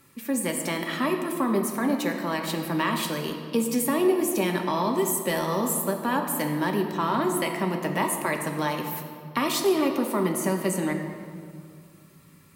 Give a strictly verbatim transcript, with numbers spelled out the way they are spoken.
Resistant high-performance furniture collection from Ashley is designed to withstand all the spills, slip-ups, and muddy paws that come with the best parts of life. Ashley high-performance sofas and